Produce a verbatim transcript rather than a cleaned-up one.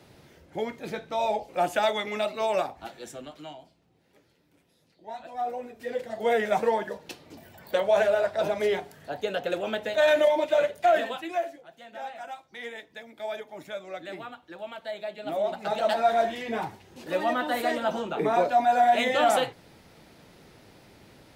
Júntese todas las aguas en una sola. Ah, eso no, no. ¿Cuántos galones tiene Cagüey y el arroyo? Te voy a arreglar la casa mía. Atienda, que le voy a meter. ¿Qué? No voy a meter. ¡Ey, en silencio! Atienda, ya, mire, tengo un caballo con cédula aquí. Le voy a, le voy a matar el gallo en la no, funda. Mátame la gallina. Le voy a matar el gallo en la funda. Mátame la gallina. Entonces.